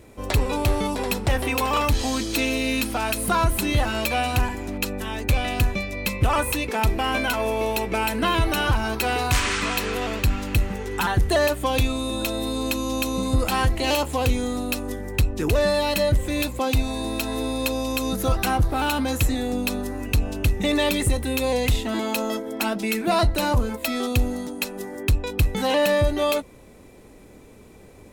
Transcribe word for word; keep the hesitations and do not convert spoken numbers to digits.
If you want Gucci, Versace, aga, aga. Dolce Gabbana, oh, banana, aga. I stay for you, I care for you. The way I dey feel for you, so I promise you. In every situation, I'll be right there with you. Say no.